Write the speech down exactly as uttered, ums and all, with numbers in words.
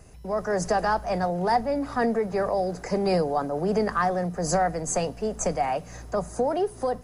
Workers dug up an eleven hundred year old canoe on the Weeden Island Preserve in Saint Pete today. The forty foot